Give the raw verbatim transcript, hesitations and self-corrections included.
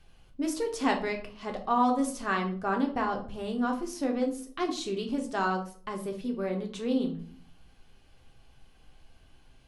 Mister Tebrick had all this time gone about paying off his servants and shooting his dogs as if he were in a dream.